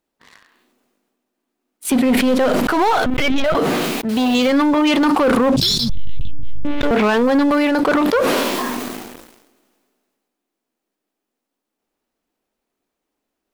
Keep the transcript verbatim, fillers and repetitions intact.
Sí, prefiero, ¿cómo? Prefiero vivir en un gobierno corrupto. ¿Tu rango en un gobierno corrupto?